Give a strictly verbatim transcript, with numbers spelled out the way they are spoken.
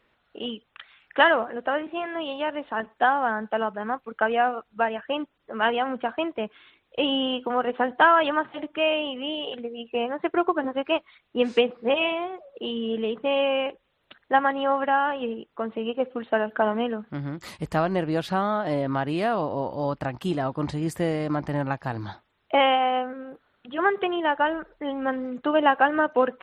Y claro, lo estaba diciendo y ella resaltaba ante los demás porque había varias gente, había mucha gente. Y como resaltaba, yo me acerqué y vi y le dije, no se preocupe, no sé qué. Y empecé y le hice la maniobra y conseguí que expulsara el caramelo. Uh-huh. ¿Estabas nerviosa, eh, María, o, o, o tranquila, o conseguiste mantener la calma? Eh, yo mantení la calma, mantuve la calma porque